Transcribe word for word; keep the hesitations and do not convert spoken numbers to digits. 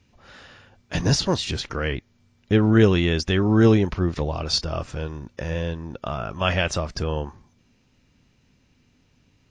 And this one's just great. It really is. They really improved a lot of stuff, and and uh, my hat's off to them.